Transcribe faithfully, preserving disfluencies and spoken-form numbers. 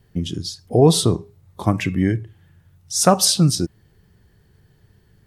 changes also contribute. Substances